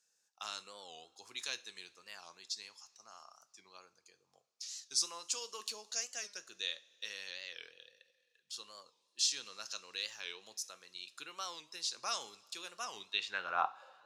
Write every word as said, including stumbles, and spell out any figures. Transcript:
あのこう振り返ってみるとね、あのいちねん良かったなっていうのがあるんだけれども、でそのちょうど教会開拓で、えー、その週の中の礼拝を持つために車を運転しなバンを教会のバンを運転しながら